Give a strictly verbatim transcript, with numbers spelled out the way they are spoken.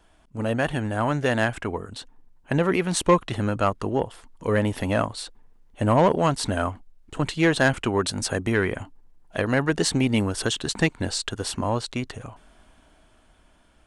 When I met him now and then afterwards, I never even spoke to him about the wolf, or anything else. And all at once now, twenty years afterwards in Siberia, I remember this meeting with such distinctness to the smallest detail.